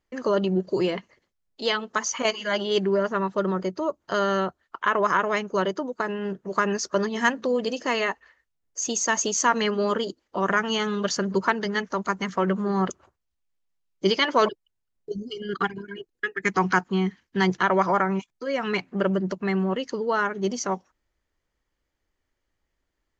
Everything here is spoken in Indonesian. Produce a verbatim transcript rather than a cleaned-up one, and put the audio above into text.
kalau di buku ya, yang pas Harry lagi duel sama Voldemort itu uh, arwah-arwah yang keluar itu bukan bukan sepenuhnya hantu, jadi kayak sisa-sisa memori orang yang bersentuhan dengan tongkatnya Voldemort. Jadi kan Voldemort bunuhin orang-orang itu kan pakai tongkatnya. Nah, arwah orang itu yang me- berbentuk memori keluar. Jadi sok